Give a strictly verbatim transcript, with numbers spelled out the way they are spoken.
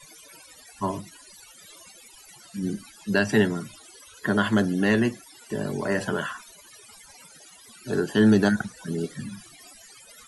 اه ده سينما، كان أحمد مالك آه، وآية سماحة. الفيلم ده يعني